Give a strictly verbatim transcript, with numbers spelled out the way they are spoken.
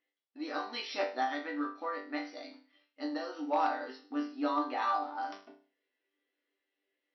The only ship that had been reported missing in those waters was Yongala.